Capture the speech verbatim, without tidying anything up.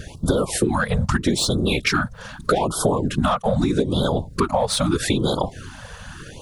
Therefore, in producing nature, God formed not only the male, but also the female.